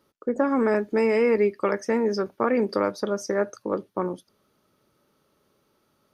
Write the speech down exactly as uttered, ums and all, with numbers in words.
Kui tahame, et meie e-riik oleks endiselt parim, tuleb sellesse jätkuvalt panustada.